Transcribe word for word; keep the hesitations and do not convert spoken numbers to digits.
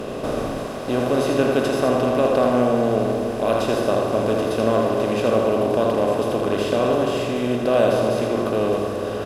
Eu consider că ce s-a întâmplat anul acesta competițional cu Timișoara Golubaru patru a fost o greșeală și de-aia sunt sigur că